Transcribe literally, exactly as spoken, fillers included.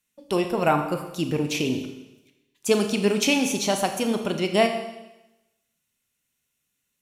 только в рамках киберучений. Тема киберучений сейчас активно продвигает